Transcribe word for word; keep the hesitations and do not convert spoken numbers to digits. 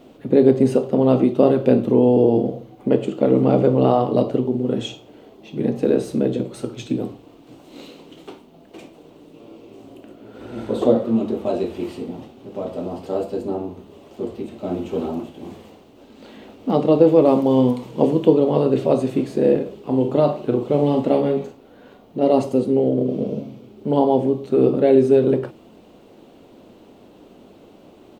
Ne pregătim săptămâna viitoare pentru meciuri care mai avem la, la Târgu Mureș. Și bineînțeles mergem să câștigăm. Au fost foarte multe faze fixe pe partea noastră. Astăzi n-am fortificat niciuna, nu știu. Da, într-adevăr, am uh, avut o grămadă de faze fixe, am lucrat, le lucrăm la antrenament, dar astăzi nu, nu am avut realizările